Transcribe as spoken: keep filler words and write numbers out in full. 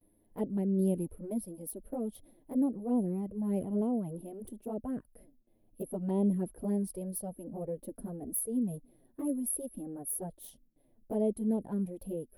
at my merely permitting his approach, and not rather at my allowing him to draw back. If a man have cleansed himself in order to come and see me, I receive him as such, but I do not undertake